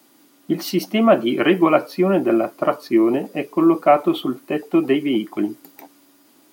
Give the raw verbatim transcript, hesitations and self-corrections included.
Il sistema di regolazione della trazione è collocato sul tetto dei veicoli.